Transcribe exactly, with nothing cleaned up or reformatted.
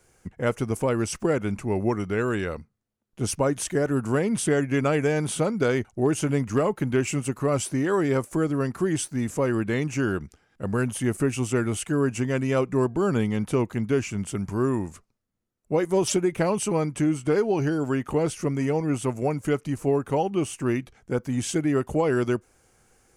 after the fire spread into a wooded area. Despite scattered rain Saturday night and Sunday, worsening drought conditions across the area have further increased the fire danger. Emergency officials are discouraging any outdoor burning until conditions improve. Whiteville City Council on Tuesday will hear a request from the owners of one fifty-four Caldas Street that the city acquire their